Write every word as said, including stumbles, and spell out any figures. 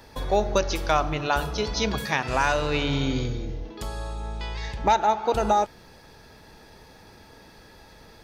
cô bật chỉ có mình lắng chia chia một khản lời bắt óc cô đã đọc